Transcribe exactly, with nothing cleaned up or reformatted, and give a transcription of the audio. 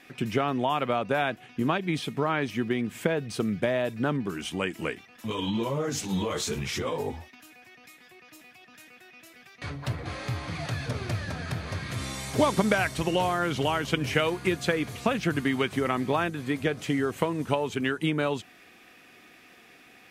To John Lott about that. You might be surprised you're being fed some bad numbers lately. The Lars Larson Show. Welcome back to the Lars Larson Show. It's a pleasure to be with you, and I'm glad to get to your phone calls and your emails.